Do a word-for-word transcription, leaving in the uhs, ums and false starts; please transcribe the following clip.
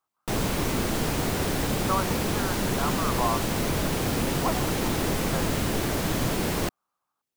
So I think there's a number of options. What